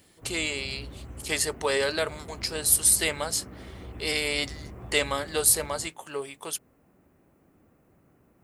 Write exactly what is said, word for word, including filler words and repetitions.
que, que se puede hablar mucho de estos temas. El tema, los temas psicológicos